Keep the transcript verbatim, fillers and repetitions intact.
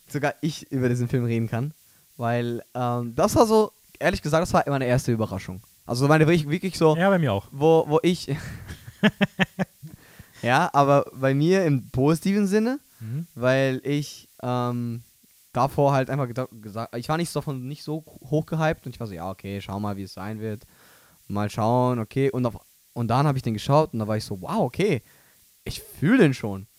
sogar ich über diesen Film reden kann. Weil ähm, das war so, ehrlich gesagt, das war meine erste Überraschung. Also meine wirklich, wirklich so... Ja, bei mir auch. Wo, wo ich... ja, aber bei mir im positiven Sinne, mhm. weil ich ähm, davor halt einfach gedacht, gesagt, ich war nicht davon nicht so hoch gehypt und ich war so, ja, okay, schau mal, wie es sein wird. Mal schauen, okay. Und, auf, und dann habe ich den geschaut und da war ich so, wow, okay, ich fühle den schon.